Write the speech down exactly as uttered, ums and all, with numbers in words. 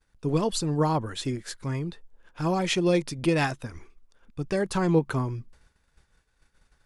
"The whelps and robbers," he exclaimed. "How I should like to get at them! But their time will come."